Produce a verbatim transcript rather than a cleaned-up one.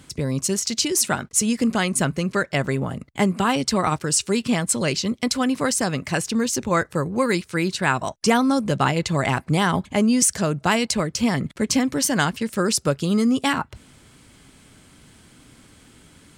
experiences to choose from, so you can find something for everyone. And Viator offers free cancellation and twenty-four seven customer support for worry-free travel. Download the Viator app now and use code Viator ten for ten percent off your first booking in the app.